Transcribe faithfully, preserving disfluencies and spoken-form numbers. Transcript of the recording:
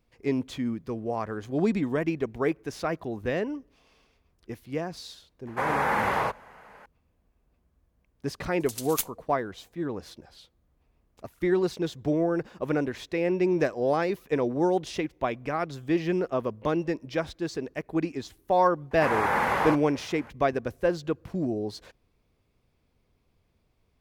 into the waters. Will we be ready to break the cycle then? If yes, then why not? This kind of work requires fearlessness. A fearlessness born of an understanding that life in a world shaped by God's vision of abundant justice and equity is far better than one shaped by the Bethesda pools